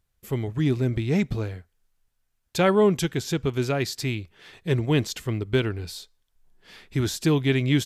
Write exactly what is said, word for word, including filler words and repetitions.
from a real N B A player. Tyrone took a sip of his iced tea and winced from the bitterness. He was still getting used